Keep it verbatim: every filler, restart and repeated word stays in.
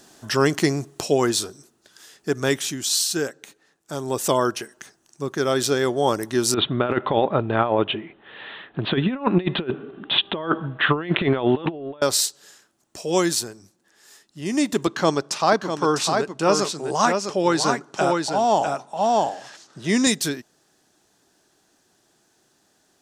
drinking poison. It makes you sick and lethargic. Look at Isaiah one. It gives this medical analogy. And so you don't need to start drinking a little less poison. You need to become a type become of person type that, of doesn't person that like doesn't poison, like poison at all. At all. You need to